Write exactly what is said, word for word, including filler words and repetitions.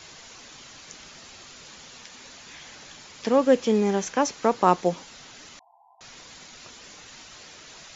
Трогательный рассказ про папу.